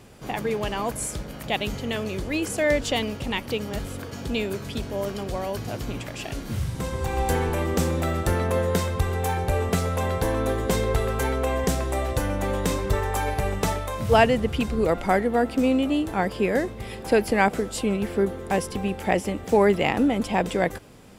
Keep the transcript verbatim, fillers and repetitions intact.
Everyone else getting to know new research and connecting with new people in the world of nutrition. A lot of the people who are part of our community are here, so it's an opportunity for us to be present for them and to have direct